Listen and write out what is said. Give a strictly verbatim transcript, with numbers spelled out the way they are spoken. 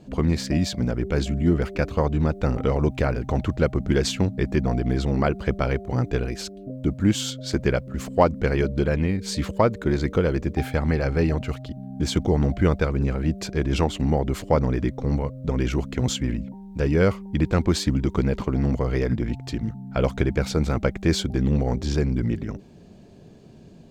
Le premier séisme n'avait pas eu lieu vers quatre heures du matin, heure locale, quand toute la population était dans des maisons mal préparées pour un tel risque. De plus, c'était la plus froide période de l'année, si froide que les écoles avaient été fermées la veille en Turquie. Les secours n'ont pu intervenir vite et les gens sont morts de froid dans les décombres dans les jours qui ont suivi. D'ailleurs, il est impossible de connaître le nombre réel de victimes, alors que les personnes impactées se dénombrent en dizaines de millions.